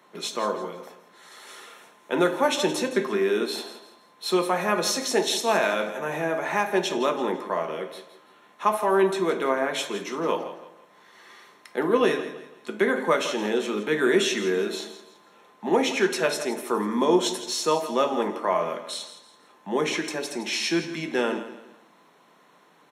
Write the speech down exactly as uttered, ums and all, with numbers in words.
to start with. And their question typically is, so if I have a six inch slab and I have a half inch of leveling product, how far into it do I actually drill? And really, the bigger question is, or the bigger issue is, moisture testing for most self-leveling products, moisture testing should be done